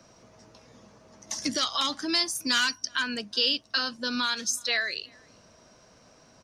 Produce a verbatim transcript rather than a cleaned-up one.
The alchemist knocked on the gate of the monastery.